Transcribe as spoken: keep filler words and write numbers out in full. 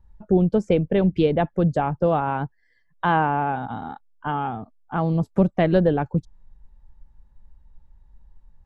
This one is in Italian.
appunto sempre un piede appoggiato a, a, a, a uno sportello della cucina.